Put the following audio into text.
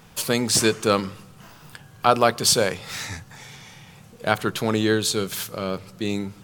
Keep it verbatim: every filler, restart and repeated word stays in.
things that um, I'd like to say after twenty years of uh, being